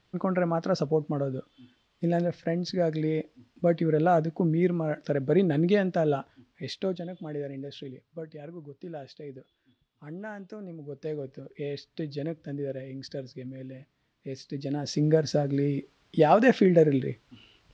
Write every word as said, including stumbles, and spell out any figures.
ಅಂದ್ಕೊಂಡ್ರೆ ಮಾತ್ರ ಸಪೋರ್ಟ್ ಮಾಡೋದು, ಇಲ್ಲಾಂದರೆ ಫ್ರೆಂಡ್ಸ್ಗಾಗಲಿ. ಬಟ್ ಇವರೆಲ್ಲ ಅದಕ್ಕೂ ಮೀರ್ ಮಾಡ್ತಾರೆ. ಬರೀ ನನಗೆ ಅಂತ ಅಲ್ಲ, ಎಷ್ಟೋ ಜನಕ್ಕೆ ಮಾಡಿದ್ದಾರೆ ಇಂಡಸ್ಟ್ರೀಲಿ, ಬಟ್ ಯಾರಿಗೂ ಗೊತ್ತಿಲ್ಲ ಅಷ್ಟೇ. ಇದು ಅಣ್ಣ ಅಂತೂ ನಿಮ್ಗೆ ಗೊತ್ತೇ ಗೊತ್ತು, ಎಷ್ಟು ಜನಕ್ಕೆ ತಂದಿದ್ದಾರೆ ಯಂಗ್ಸ್ಟರ್ಸ್ಗೆ ಮೇಲೆ. ಎಷ್ಟು ಜನ ಸಿಂಗರ್ಸ್ ಆಗಲಿ, ಯಾವುದೇ ಫೀಲ್ಡರ್ ಇಲ್ಲರಿ,